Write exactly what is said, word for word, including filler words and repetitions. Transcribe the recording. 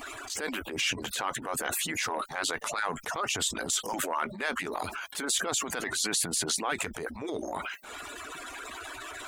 Extended edition to talk about that future as a cloud consciousness over on Nebula, to discuss what that existence is like a bit more.